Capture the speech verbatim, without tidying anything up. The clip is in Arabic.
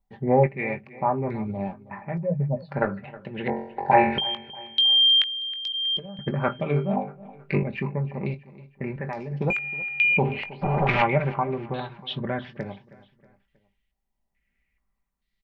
جاي تتعلم حاجة تبقى تشتغل فيها، أنت مش جاي تتعلم كده في الآخر خالص بقى، تبقى تشوف أنت إيه اللي أنت اتعلمته ده، تخش فترة معينة تتعلم بقى شغلانة تشتغل.